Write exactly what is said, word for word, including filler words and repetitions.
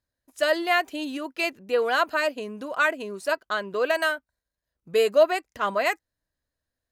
चल्ल्यांत हीं यू.कें.त देवळांभायर हिंदू आड हिंसक आंदोलनां. बेगोबेग थांबयात.